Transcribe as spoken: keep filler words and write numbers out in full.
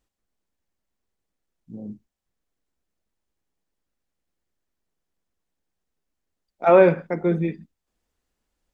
Ah ouais, à cause du...